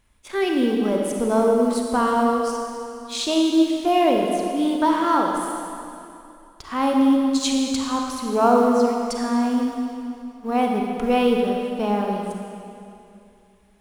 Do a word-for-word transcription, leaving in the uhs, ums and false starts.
Tiny woods below whose boughs shady fairies weave a house. Tiny treetops rose or tine, where the brave of fairies